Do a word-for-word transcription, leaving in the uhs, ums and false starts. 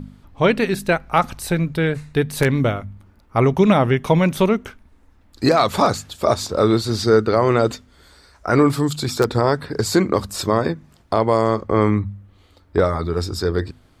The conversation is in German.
Heute ist der achtzehnte Dezember. Hallo Gunnar, willkommen zurück. Ja, fast, fast. Also es ist äh, dreihunderteinundfünfzigster Tag. Es sind noch zwei, aber ähm, ja, also das ist ja wirklich